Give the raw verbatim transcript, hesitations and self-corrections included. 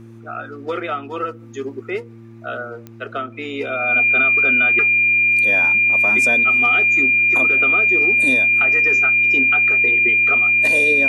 warri aangorra jiru dhufee tarkaanfii akkanaa fudhannaa jedhu. Yeah, afaan san amma achi fudhatamaa jiru ajaja isaaniitiin akka ta'e beekama.